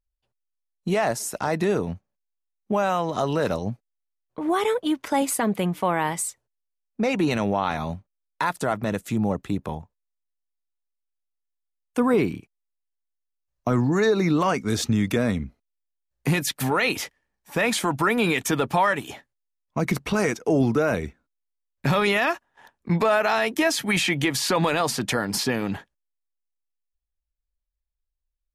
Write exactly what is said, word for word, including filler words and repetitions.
Yes, I do. Well, a little. Why don't you play something for us? Maybe in a while, after I've met a few more people. Three. I really like this new game. It's great. Thanks for bringing it to the party. I could play it all day. Oh, yeah? But I guess we should give someone else a turn soon.